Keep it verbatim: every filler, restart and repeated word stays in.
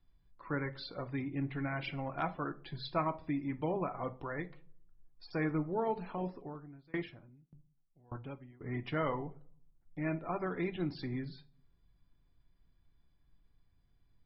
Critics of the international effort to stop the Ebola outbreak say the World Health Organization, or W H O, and other agencies